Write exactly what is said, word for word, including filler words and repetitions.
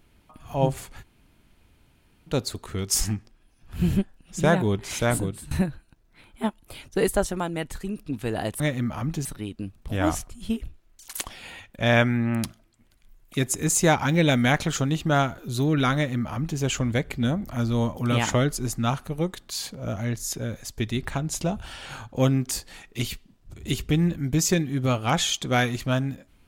auf zu kürzen. Sehr ja. gut, sehr gut. Ja, so ist das, wenn man mehr trinken will als ja, im Amt ist reden. Prost. Ja. Ähm, jetzt ist ja Angela Merkel schon nicht mehr so lange im Amt, ist ja schon weg, ne? Also Olaf ja. Scholz ist nachgerückt äh, als äh, S P D-Kanzler und ich, ich bin ein bisschen überrascht, weil ich meine,